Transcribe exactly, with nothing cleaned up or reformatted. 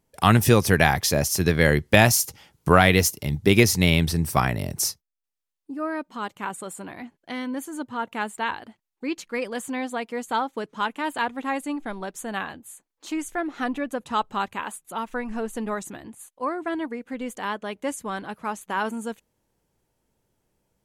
unfiltered access to the very best, brightest, and biggest names in finance. You're a podcast listener, and this is a podcast ad. Reach great listeners like yourself with podcast advertising from Libsyn Ads. Choose from hundreds of top podcasts offering host endorsements, or run a reproduced ad like this one across thousands of